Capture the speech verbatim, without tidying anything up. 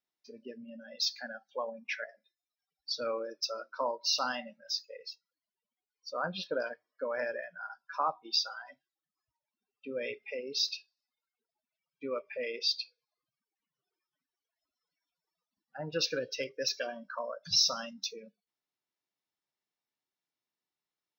to give me a nice kind of flowing trend. So it's uh, called sine in this case. So I'm just going to go ahead and uh, copy sine, do a paste, do a paste. I'm just going to take this guy and call it sine two.